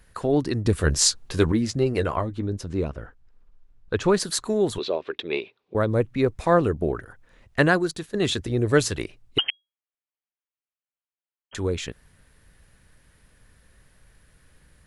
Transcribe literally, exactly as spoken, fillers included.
cold indifference to the reasoning and arguments of the other. A choice of schools was offered to me, where I might be a parlor boarder, and I was to finish at the university. Situation.